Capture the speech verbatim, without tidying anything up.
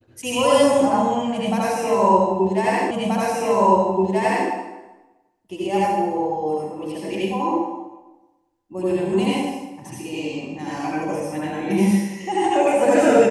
Si voy a un espacio cultural, un espacio cultural que queda por Villa Crespo, voy los lunes, así que nada, arranco la semana que viene.